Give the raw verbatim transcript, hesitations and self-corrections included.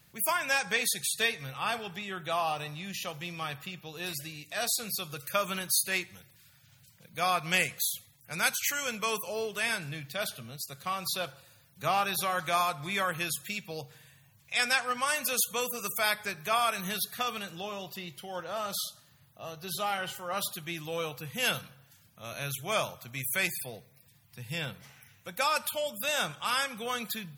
We find that basic statement, I will be your God and you shall be my people, is the essence of the covenant statement that God makes. And that's true in both Old and New Testaments. The concept, God is our God, we are his people. And that reminds us both of the fact that God in his covenant loyalty toward us uh, desires for us to be loyal to him uh, as well, to be faithful to him. But God told them, I'm going to